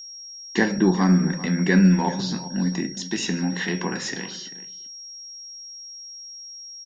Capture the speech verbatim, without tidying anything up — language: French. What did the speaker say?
Caldoram et Mgan Mors ont été spécialement créés pour la série.